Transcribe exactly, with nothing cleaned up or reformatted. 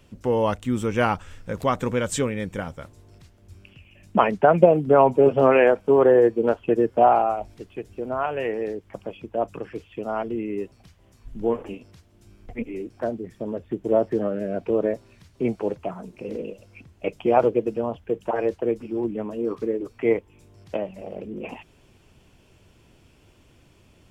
ha chiuso già eh, quattro operazioni in entrata. Ma intanto abbiamo preso un allenatore di una serietà eccezionale, capacità professionali buoni, quindi intanto ci siamo assicurati un allenatore importante. È chiaro che dobbiamo aspettare il tre di luglio, ma io credo che eh,